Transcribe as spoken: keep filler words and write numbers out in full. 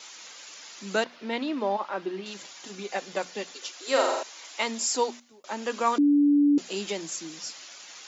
But many more are believed to be abducted each year and sold to underground agencies.